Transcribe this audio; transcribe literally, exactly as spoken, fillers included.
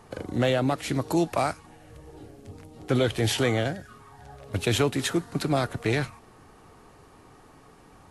mea maxima culpa de lucht in slingeren. Want jij zult iets goed moeten maken, Peer.